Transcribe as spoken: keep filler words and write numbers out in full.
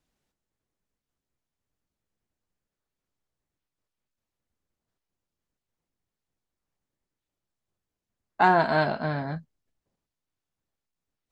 อ่าอ่าอ่า